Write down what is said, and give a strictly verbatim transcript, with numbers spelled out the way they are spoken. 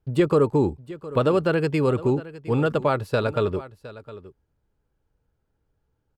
విద్య కొరకు పదవ తరగతి వరకు ఉన్నత పాఠశాల కలదు.